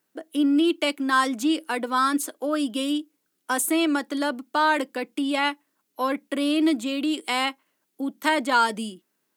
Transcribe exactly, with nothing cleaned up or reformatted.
इन्नी technology advance होई गेई असें मतलब प्हाड़ कट्टियै और ट्रेन जेह्ड़ी ऐ उत्थै जा दी